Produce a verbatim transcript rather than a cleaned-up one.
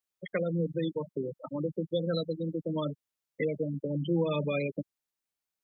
খেলার মধ্যেই করতে হবে। আমাদের ফুটবল খেলাতে কিন্তু তোমার এরকম তোমার জুয়া বা এরকম